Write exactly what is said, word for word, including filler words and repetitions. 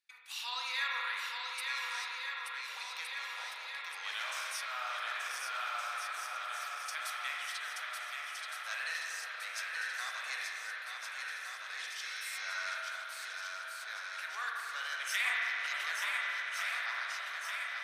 Polyamory. You know, it's, uh, it is, uh, it's, uh, potentially dangerous territory. That it is. It makes it very complicated. Very complicated. Relationships, uh, uh, it can work, but it can. It can work.